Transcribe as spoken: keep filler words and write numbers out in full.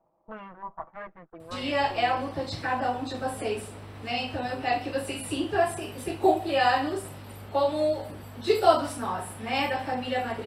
Dia é a luta de cada um de vocês, né? Então eu quero que vocês sintam esse, esse cumpleaños como de todos nós, né? Da família Madrid.